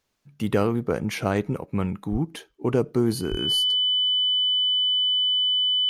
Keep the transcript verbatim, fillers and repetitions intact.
die darüber entscheiden, ob man gut oder böse ist.